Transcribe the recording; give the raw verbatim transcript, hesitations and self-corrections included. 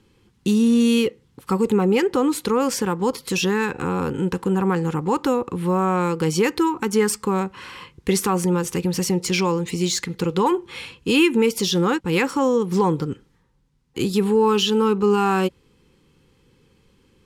И в какой-то момент он устроился работать уже на такую нормальную работу в газету одесскую, перестал заниматься таким совсем тяжелым физическим трудом и вместе с женой поехал в Лондон. Его женой была